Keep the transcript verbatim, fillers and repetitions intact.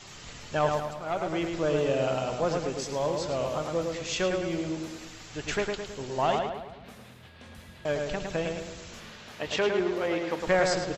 Now, my other replay uh, was a bit slow, so I'm going to show you the trick light uh, campaign and show you a comparison